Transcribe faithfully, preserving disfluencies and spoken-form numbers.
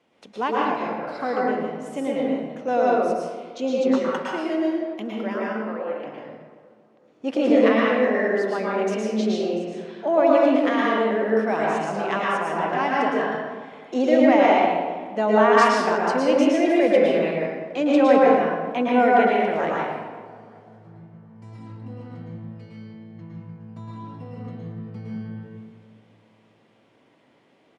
black pepper, cardamom, cinnamon, cloves, ginger, cumin, and ground coriander. You can either add your herbs while you're mixing the cheese, or you can add an herb crust on the outside like I've done. Either way, they'll last about two weeks in the refrigerator. Enjoy them and grow organic for life.